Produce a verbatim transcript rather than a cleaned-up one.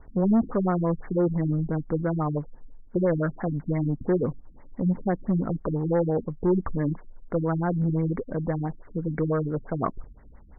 One cry showed him that the valve there had jammed too, and catching up a roll of blueprints, the lad made a dash for the door of the shop.